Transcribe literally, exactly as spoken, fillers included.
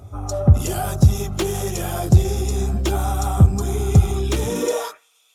Я теперь один там.